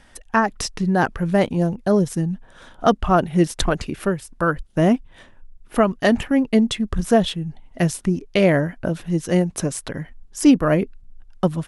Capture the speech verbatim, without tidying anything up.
The act did not prevent young Ellison, upon his twenty-first birthday, from entering into possession as the heir of his ancestor, Seabright, of a